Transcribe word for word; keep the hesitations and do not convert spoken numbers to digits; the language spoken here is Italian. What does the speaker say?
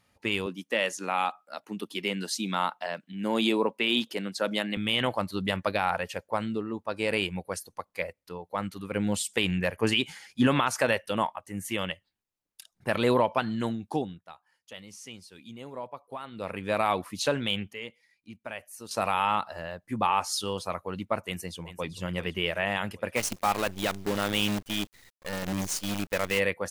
di Tesla, appunto chiedendosi ma eh, noi europei che non ce l'abbiamo nemmeno, quanto dobbiamo pagare, cioè quando lo pagheremo questo pacchetto, quanto dovremmo spendere, così Elon Musk ha detto no, attenzione, per l'Europa non conta, cioè nel senso in Europa quando arriverà ufficialmente il prezzo sarà eh, più basso, sarà quello di partenza, insomma poi bisogna vedere, eh, anche perché si parla di abbonamenti eh, mensili per avere questa